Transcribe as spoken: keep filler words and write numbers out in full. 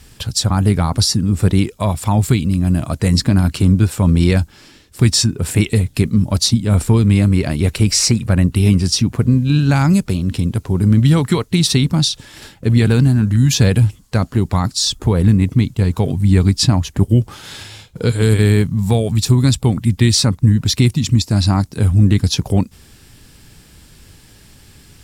tilrettelægge arbejdstiden ud for det, og fagforeningerne og danskerne har kæmpet for mere fritid og ferie gennem årtier og fået mere og mere. Jeg kan ikke se, hvordan det her initiativ på den lange bane kan ændre på det, men vi har jo gjort det i CEPOS, at vi har lavet en analyse af det, der blev bragt på alle netmedier i går via Ritzaus bureau, øh, hvor vi tog udgangspunkt i det, som den nye beskæftigelsesminister har sagt, at hun lægger til grund.